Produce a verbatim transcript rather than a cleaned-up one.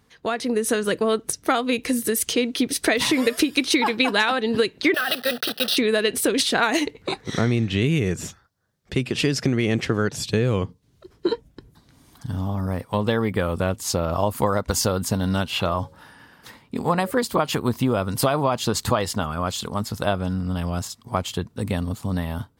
Watching this, I was like, well, it's probably because this kid keeps pressuring the Pikachu to be loud and like, you're not a good Pikachu, that it's so shy. I mean, geez. Pikachus can be introverts too. All right. Well, there we go. That's uh, all four episodes in a nutshell. When I first watched it with you, Evan, so I watched this twice now. I watched it once with Evan, and then I watched, watched it again with Linnea.